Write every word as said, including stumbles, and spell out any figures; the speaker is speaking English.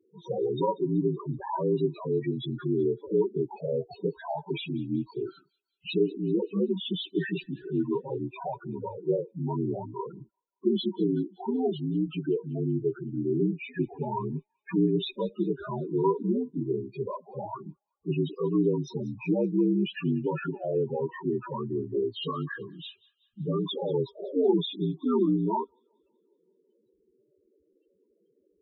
As a result of even compiled intelligence into a report they call Kleptocracy Weekly. Jason, what kind of suspicious behavior are we talking about? What money laundering? Basically, criminals need to get money that can be linked to crime to a respected account where it won't be linked to that crime. This is everyone from drug rings to Russian oligarchs who are trying to avoid sanctions. Banks are, of course, in theory, not